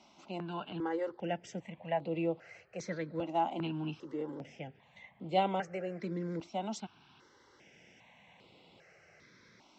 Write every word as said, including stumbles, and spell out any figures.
siendo el mayor colapso circulatorio que se recuerda en el municipio de Murcia. Ya más de veinte mil murcianos